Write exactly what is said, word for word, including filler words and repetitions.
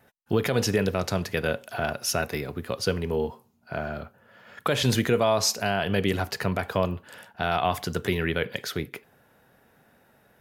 We're coming to the end of our time together, uh, sadly. We've got so many more uh, questions we could have asked, uh, and maybe you'll have to come back on uh, after the plenary vote next week.